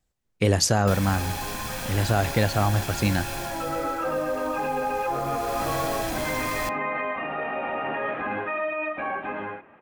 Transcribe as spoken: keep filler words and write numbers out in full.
El asado, hermano. El asado, es que el asado me fascina.